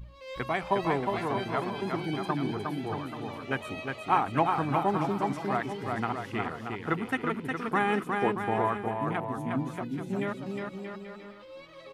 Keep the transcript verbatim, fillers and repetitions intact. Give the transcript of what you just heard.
If I hover over something, I don't think it's going to tell me what it's for. Let's see. Let's see. Ah, no criminal functions, correct, not here. But if we take a look at the transport bar, we have this new section here.